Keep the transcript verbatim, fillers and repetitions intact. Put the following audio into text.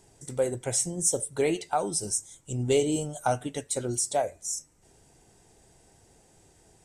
by the presence of great houses in varying architectural styles.